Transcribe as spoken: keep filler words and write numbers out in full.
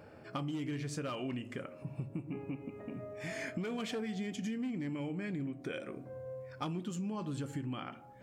A minha igreja será única. Não acharei diante de mim nem Maomé nem Lutero. Há muitos modos de afirmar.